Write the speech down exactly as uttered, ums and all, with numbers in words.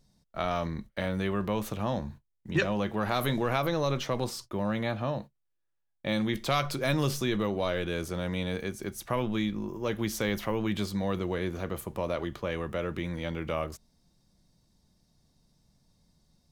um, and they were both at home. You yep. know, like we're having we're having a lot of trouble scoring at home, and we've talked endlessly about why it is. And I mean, it's it's probably like we say, it's probably just more the way the type of football that we play. We're better being the underdogs.